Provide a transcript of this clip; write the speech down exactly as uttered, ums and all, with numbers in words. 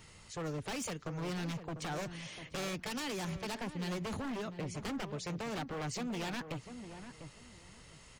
solo de Pfizer, como bien han escuchado. Eh, Canarias espera que a finales de julio el setenta por ciento de la población diana